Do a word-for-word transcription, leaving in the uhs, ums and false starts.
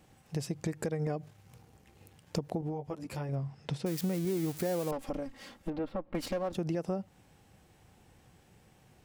जैसे क्लिक करेंगे आप तो आपको वो ऑफ़र दिखाएगा। दोस्तों इसमें ये यूपीआई वाला ऑफ़र है। तो दोस्तों पिछले बार जो दिया था